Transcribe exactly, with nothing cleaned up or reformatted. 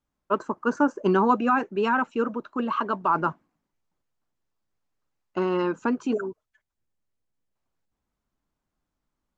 في القصص ان هو بيع- بيعرف يربط كل حاجه ببعضها. آه، فانت لو